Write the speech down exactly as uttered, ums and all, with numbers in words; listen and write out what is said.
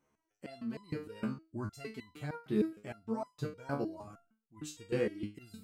and many of them were taken captive and brought to Babylon, which today is